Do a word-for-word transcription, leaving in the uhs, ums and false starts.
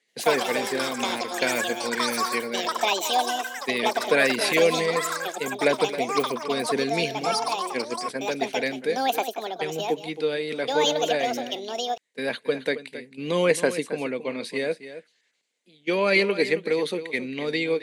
Esa diferencia marcada, se podría decir, de, de tradiciones en platos que incluso pueden ser el mismo, pero se presentan diferentes. Tengo un poquito ahí la fórmula y te das cuenta que no es así como lo conocías. Yo hay algo que siempre uso que no digo